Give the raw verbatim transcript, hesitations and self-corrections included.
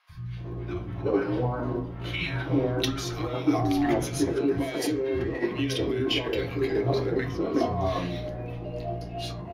One can. So uh, I'll just grab this over the I'm used to my chicken. Okay, so that makes sense. Um, so.